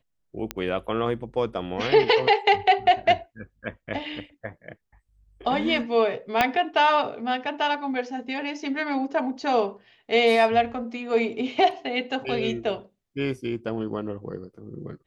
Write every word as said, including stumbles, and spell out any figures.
Uy, cuidado con los hipopótamos, ¿eh? Entonces. Oye, pues me ha encantado, me ha encantado la conversación y siempre me gusta mucho eh, hablar contigo y, y hacer estos Sí, jueguitos. sí, sí, está muy bueno el juego, está muy bueno.